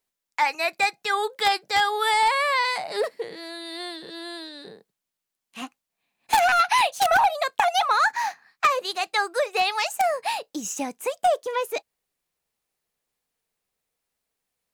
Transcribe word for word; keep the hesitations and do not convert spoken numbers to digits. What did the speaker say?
あなたってお方は。あ、あ、ひまわりの種もありがとうございます。一生ついていきます。